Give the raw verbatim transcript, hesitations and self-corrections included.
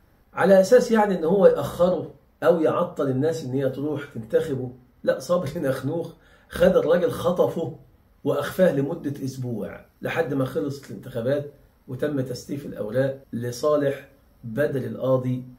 على اساس يعني ان هو ياخره او يعطل الناس ان هي تروح تنتخبه. لا، صابر نخنوخ خد الراجل خطفه واخفاه لمده اسبوع لحد ما خلصت الانتخابات وتم تستيف الاوراق لصالح بدل القاضي